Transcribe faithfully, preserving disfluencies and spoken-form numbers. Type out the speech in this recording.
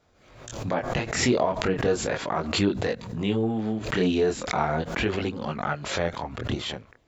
But taxi operators have argued that new players are thribbling on unfair competition.